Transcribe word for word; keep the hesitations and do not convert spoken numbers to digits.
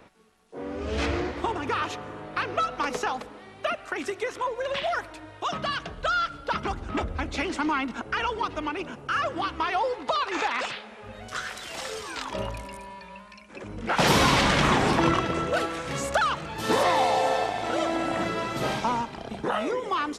Oh my gosh, I'm not myself. That crazy gizmo really worked. Oh, Doc, Doc, Doc, look, look, I've changed my mind. I don't want the money. I want my old body back. Wait, stop! Uh, are you Mom's